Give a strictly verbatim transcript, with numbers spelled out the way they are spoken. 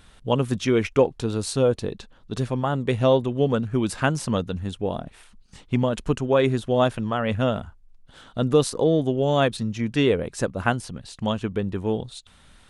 One of the Jewish doctors asserted that if a man beheld a woman who was handsomer than his wife, he might put away his wife and marry her, and thus all the wives in Judea except the handsomest might have been divorced.